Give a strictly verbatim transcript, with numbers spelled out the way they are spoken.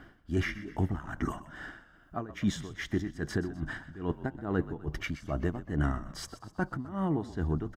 jež ji ovládlo. Ale číslo čtyřicet sedm bylo tak daleko od čísla devatenáct a tak málo se ho dotklo,